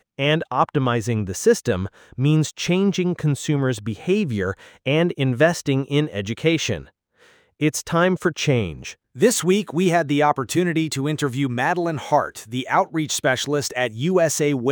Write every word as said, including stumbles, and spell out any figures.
And optimizing the system means changing consumers' behavior and investing in education. It's time for change. This week, we had the opportunity to interview Madeline Hart, the outreach specialist at U S A